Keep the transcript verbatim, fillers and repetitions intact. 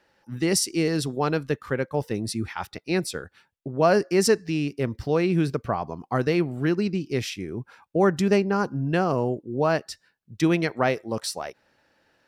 This is one of the critical things you have to answer. What is it the employee who's the problem? Are they really the issue, or do they not know what doing it right looks like?